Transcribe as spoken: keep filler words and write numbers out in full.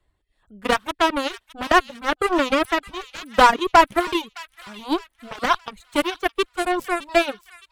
ग्राहकाने मला घरातून नेण्यासाठी एक गाडी पाठवली आणि मला आश्चर्यचकित करून सोडले.